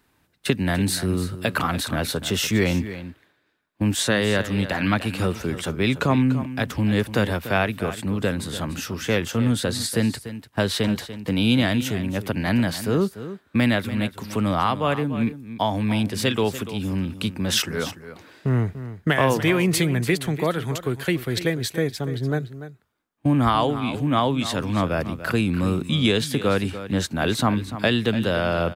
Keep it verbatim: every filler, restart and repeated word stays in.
til den anden side af grænsen, altså til Syrien. Hun sagde, at hun i Danmark ikke havde følt sig velkommen, at hun efter at have færdiggjort sin uddannelse som social sundhedsassistent havde sendt den ene ansøgning efter den anden afsted, men at hun ikke kunne få noget arbejde, og hun mente selv over, fordi hun gik med slør. Mm. Men altså, det er jo en ting, men vidste hun godt, at hun skulle i krig for Islamisk Stat sammen med sin mand? Hun, har afvi- hun afviser, at hun har været i krig med I S, det gør de næsten alle sammen. Alle dem, der